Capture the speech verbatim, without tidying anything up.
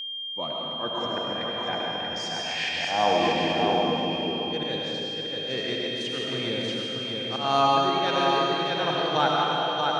But our quarterback is a shout. It is. It is. It, it, it certainly is. Certainly is. Uh, you got a, you got a whole lot.